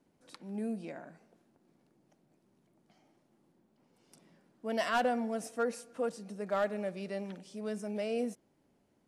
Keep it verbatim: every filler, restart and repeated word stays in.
new year. When Adam was first put into the Garden of Eden, he was amazed